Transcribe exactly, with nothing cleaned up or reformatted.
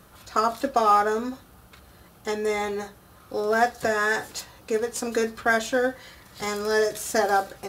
top to bottom, and then let that, give it some good pressure, and let it set up